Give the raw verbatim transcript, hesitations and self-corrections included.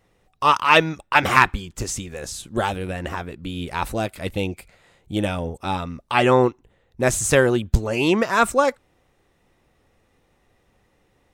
I, I'm I'm happy to see this rather than have it be Affleck. I think, you know, um, I don't necessarily blame Affleck.